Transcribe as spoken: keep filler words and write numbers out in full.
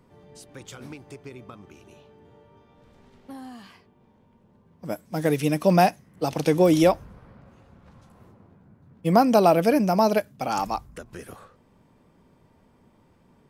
specialmente per i bambini. Vabbè, magari viene con me, la proteggo io. Mi manda la reverenda madre brava. Davvero?